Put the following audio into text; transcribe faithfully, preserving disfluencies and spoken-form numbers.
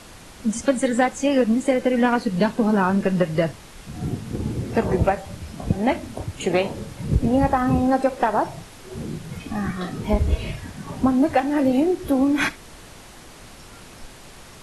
Диспансеризация гөрнү сәретерүләгә сүддәк тугалаган кырдырды. Тыргыбат. Нәк чүгәй. Миңа таңыңа жоктабат. Ага. Маннык аналыйын тун.